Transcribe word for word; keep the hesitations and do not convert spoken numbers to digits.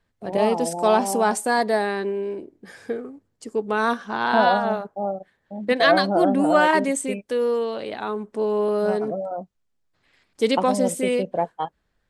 Padahal itu sekolah Walah. swasta dan cukup mahal. Heeh, heeh, Dan heeh, anakku heeh, dua heeh, iya di sih. situ. Ya ampun. Heeh. Jadi Aku posisi ngerti sih perasaan.